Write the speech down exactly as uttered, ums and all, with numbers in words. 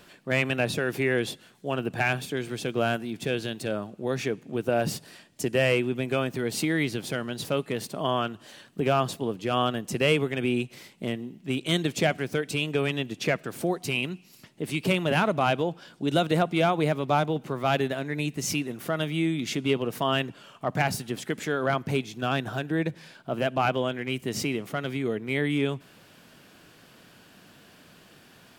Raymond. I serve here as one of the pastors. We're so glad that you've chosen to worship with us today. We've been going through a series of sermons focused on the Gospel of John, and today we're going to be in the end of chapter thirteen, going into chapter fourteen. If you came without a Bible, we'd love to help you out. We have a Bible provided underneath the seat in front of you. You should be able to find our passage of Scripture around page nine hundred of that Bible underneath the seat in front of you or near you.